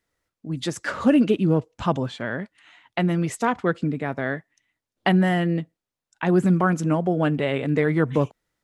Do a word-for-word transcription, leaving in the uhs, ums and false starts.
we just couldn't get you a publisher. And then we stopped working together. And then I was in Barnes and Noble one day and there your book